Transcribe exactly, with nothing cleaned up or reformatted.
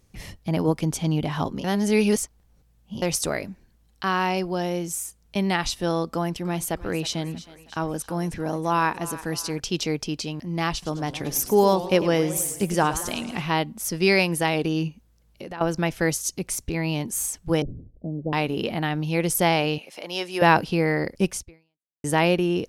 and it will continue to help me. Their story. I was in Nashville going through my separation. I was going through a lot as a first-year teacher teaching Nashville Metro School. It was exhausting. I had severe anxiety. That was my first experience with anxiety. And I'm here to say, if any of you out here experience anxiety,